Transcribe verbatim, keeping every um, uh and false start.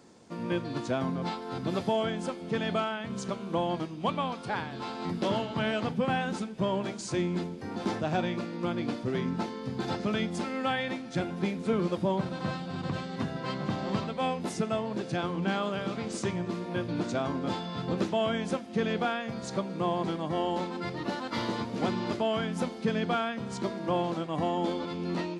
In the town of, when the boys of Killybanks come roaming one more time over the pleasant rolling sea, the herring running free, fleets riding gently through the foam. When the boats are loaded down, now they'll be singing in the town of, when the boys of Killybanks come roaming home. When the boys of Killybanks come roaming home.